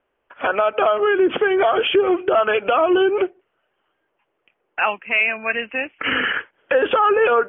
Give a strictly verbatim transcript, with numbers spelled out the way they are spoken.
And I don't really think I should have done it, darling. Okay, and what is this? It's a little